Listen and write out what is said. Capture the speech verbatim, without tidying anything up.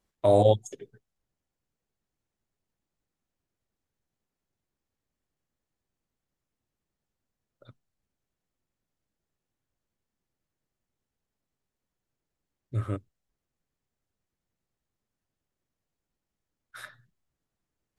哦，嗯哼，